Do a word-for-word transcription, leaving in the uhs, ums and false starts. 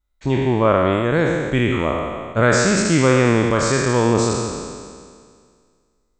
Книгу в армии РФ. Перехват. Российский военный посетовал на